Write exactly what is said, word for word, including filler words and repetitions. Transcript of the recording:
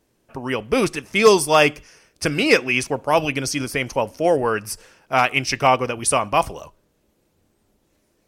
a real boost. It feels like, to me at least, we're probably going to see the same twelve forwards uh, in Chicago that we saw in Buffalo.